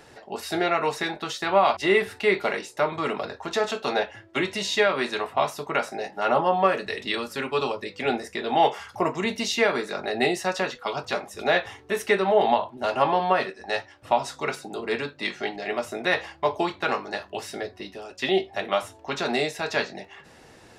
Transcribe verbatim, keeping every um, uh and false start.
おすすめな路線としては ジェイエフケー からイスタンブールまで、こちらちょっとねブリティッシュエアウェイズのファーストクラスねななまんマイルで利用することができるんですけども、このブリティッシュエアウェイズはね燃油サーチャージかかっちゃうんですよね。ですけどもまあななまんマイルでねファーストクラスに乗れるっていう風になりますんで、まあ、こういったのもねおすすめっていった形になります。こちら燃油サーチャージね